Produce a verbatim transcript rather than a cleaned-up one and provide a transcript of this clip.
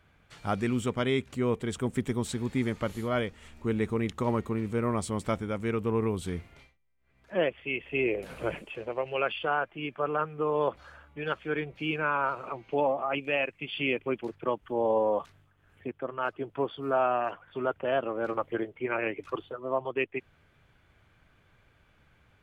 ha deluso parecchio, tre sconfitte consecutive, in particolare quelle con il Como e con il Verona sono state davvero dolorose. Eh sì sì, ci eravamo lasciati parlando di una Fiorentina un po' ai vertici e poi purtroppo si è tornati un po' sulla, sulla terra, ovvero una Fiorentina che forse avevamo detto